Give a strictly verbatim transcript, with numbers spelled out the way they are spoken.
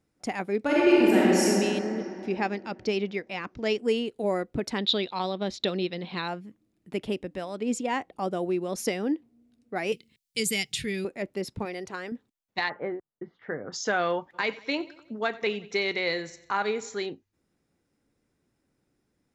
to everybody because I'm assuming if you haven't updated your app lately, or potentially all of us don't even have the capabilities yet, although we will soon, right? Is that true at this point in time? That is true. So I think what they did is obviously